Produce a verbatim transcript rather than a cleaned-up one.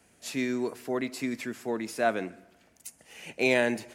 two forty-two through forty-seven. And